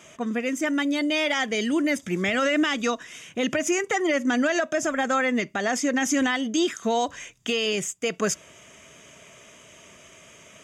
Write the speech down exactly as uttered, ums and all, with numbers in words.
conferencia mañanera del lunes primero de mayo, el presidente Andrés Manuel López Obrador en el Palacio Nacional dijo que este pues